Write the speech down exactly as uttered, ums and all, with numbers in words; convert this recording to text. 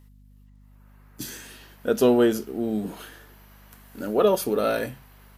That's always ooh. Now what else would I?